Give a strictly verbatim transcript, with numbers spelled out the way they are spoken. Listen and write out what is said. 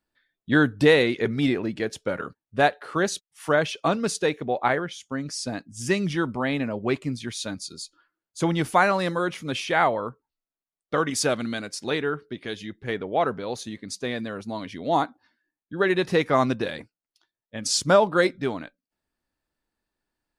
your day immediately gets better. That crisp, fresh, unmistakable Irish Spring scent zings your brain and awakens your senses. So when you finally emerge from the shower thirty-seven minutes later, because you pay the water bill so you can stay in there as long as you want, you're ready to take on the day and smell great doing it.